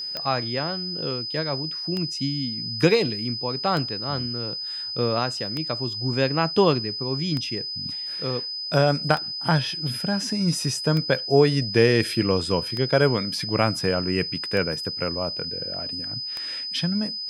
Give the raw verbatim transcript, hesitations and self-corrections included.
Ariane chiar a avut funcții grele, importante, da? În Asia Mică, a fost guvernator de provincie. Da, aș vrea să insistăm pe o idee filozofică care, bun, siguranța e a lui Epictet, dar este preluată de Arian, și anume